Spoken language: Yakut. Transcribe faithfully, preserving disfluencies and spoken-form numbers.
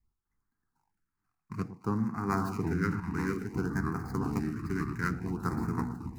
Оттон алааспытыгар быйыл үтүөрүнэн тахсыбат үчүгэйдээн уутахтыбын